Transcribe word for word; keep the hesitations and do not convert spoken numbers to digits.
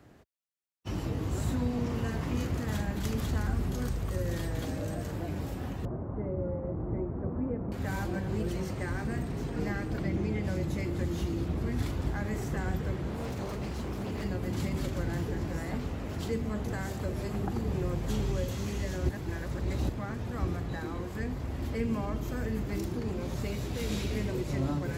Sulla pietra di Sanford c'è scritto: qui abitava Luigi Scala, nato nel millenovecentocinque, arrestato il primo dodici millenovecentoquarantatré, deportato il ventuno due millenovecentoquarantaquattro a Mauthausen e morto il ventuno sette millenovecentoquarantatré.